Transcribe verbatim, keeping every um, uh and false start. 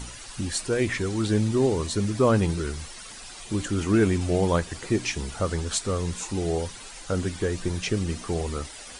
Eustacia was indoors in the dining room, which was really more like a kitchen, having a stone floor and a gaping chimney corner,